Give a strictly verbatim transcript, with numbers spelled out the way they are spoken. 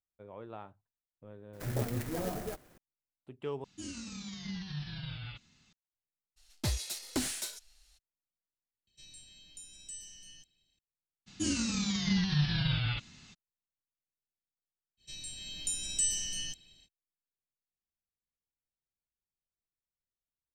gọi là tôi chưa